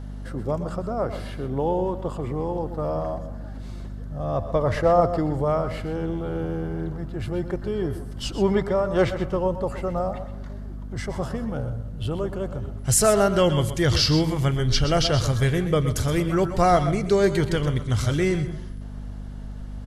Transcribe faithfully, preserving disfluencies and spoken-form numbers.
שובם מחדש, שלא תחזור אותה הפרשה הכאובה של מתיישבי קטיף. צאו מכאן, יש פתרון תוך שנה, ושוכחים מהם. זה לא יקרה כאן. השר לנדאו מבטיח שוב, אבל ממשלה שהחברים בה מתחרים לא פעם מי דואג יותר למתנחלים,